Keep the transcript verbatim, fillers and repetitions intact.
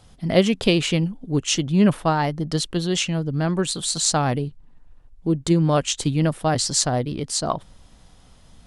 An education which should unify the disposition of the members of society would do much to unify society itself.